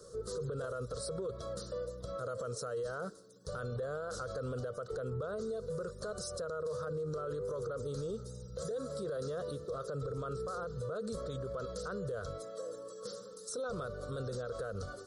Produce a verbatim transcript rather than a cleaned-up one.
kebenaran tersebut. Harapan saya, Anda akan mendapatkan banyak berkat secara rohani melalui program ini, dan kiranya itu akan bermanfaat bagi kehidupan Anda. Selamat mendengarkan.